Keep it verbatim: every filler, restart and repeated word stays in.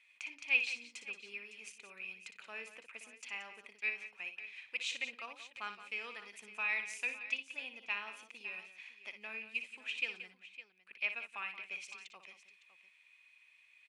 Temptation to the weary historian to close the present tale with an earthquake which should engulf Plumfield and its environs so deeply in the bowels of the earth that no youthful Shillerman could ever find a vestige of it.